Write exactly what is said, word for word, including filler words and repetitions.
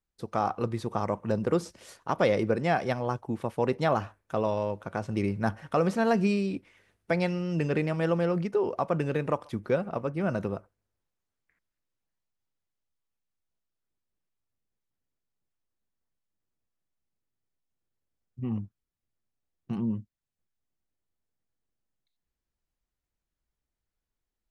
suka lebih suka rock dan terus apa ya ibaratnya yang lagu favoritnya lah kalau kakak sendiri. Nah kalau misalnya lagi pengen dengerin yang melo-melo gitu, apa dengerin rock juga? Apa gimana tuh kak? Hmm. Mm-mm.